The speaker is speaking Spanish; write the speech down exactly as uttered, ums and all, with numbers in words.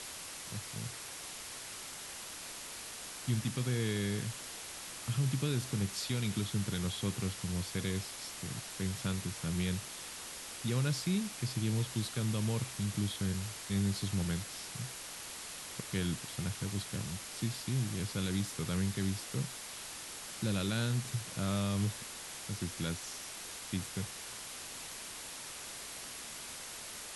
Ajá. Y un tipo de, ajá, un tipo de desconexión incluso entre nosotros como seres este, pensantes también. Y aún así que seguimos buscando amor incluso en, en esos momentos, ¿no? Porque el personaje busca, sí, sí, esa la he visto también que he visto. La La Land, um, no sé si las has visto.